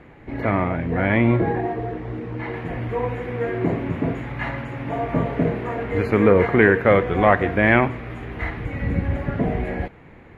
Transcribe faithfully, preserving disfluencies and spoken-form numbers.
Time, right? Just a little clear coat to lock it down.